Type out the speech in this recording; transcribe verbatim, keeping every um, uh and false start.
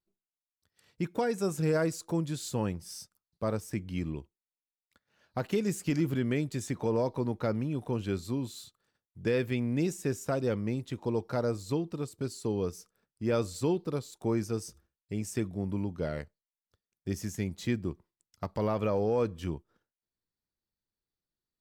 E quais as reais condições para segui-lo? Aqueles que livremente se colocam no caminho com Jesus devem necessariamente colocar as outras pessoas e as outras coisas em segundo lugar. Nesse sentido, a palavra ódio